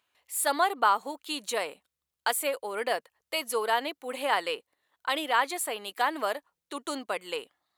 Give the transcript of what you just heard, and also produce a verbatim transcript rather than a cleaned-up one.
समरबाहू की जय असे ओरडत ते जोराने पुढे आले आणि राजसैनिकांवर तुटून पडले.